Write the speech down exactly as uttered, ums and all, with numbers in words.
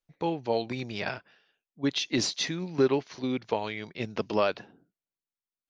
hypovolemia, which is too little fluid volume in the blood.